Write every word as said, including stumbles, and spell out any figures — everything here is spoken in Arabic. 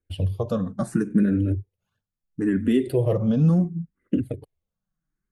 عشان خاطر افلت من ال... من البيت واهرب منه.